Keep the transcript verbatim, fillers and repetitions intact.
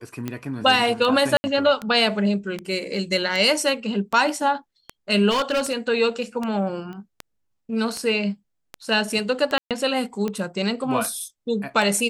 Es que mira que no es Vaya, es que vos ningún me estás diciendo, acento. vaya, por ejemplo, el que, el de la S, que es el paisa, el otro siento yo que es como, no sé, o sea, siento que también se les escucha, tienen como Bueno, su eh, parecido.